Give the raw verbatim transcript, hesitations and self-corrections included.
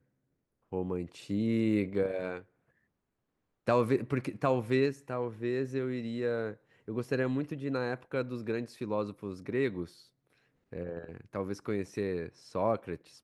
Roma antiga. Talvez, porque talvez, talvez eu iria. Eu gostaria muito de ir na época dos grandes filósofos gregos. Talvez conhecer Sócrates,